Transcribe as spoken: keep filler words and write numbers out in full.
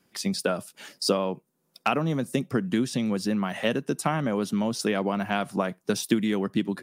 mixing stuff. So I don't even think producing was in my head at the time. It was mostly I want to have like the studio where people could